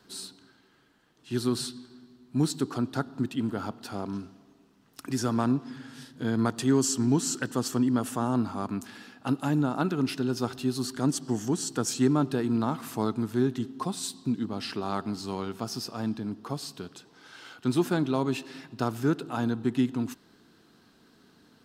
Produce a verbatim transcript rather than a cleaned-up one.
Jesus musste Kontakt mit ihm gehabt haben. Dieser Mann, äh, Matthäus, muss etwas von ihm erfahren haben. An einer anderen Stelle sagt Jesus ganz bewusst, dass jemand, der ihm nachfolgen will, die Kosten überschlagen soll, was es einen denn kostet. Und insofern glaube ich, da wird eine Begegnung